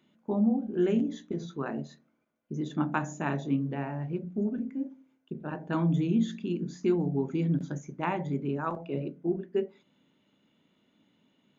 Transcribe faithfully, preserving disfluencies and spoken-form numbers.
como leis pessoais. Existe uma passagem da República que Platão diz que o seu governo, a sua cidade ideal, que é a República,